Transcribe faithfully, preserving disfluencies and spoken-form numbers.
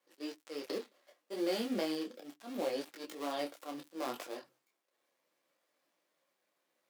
As we stated, the name may in some ways be derived from Sumatra.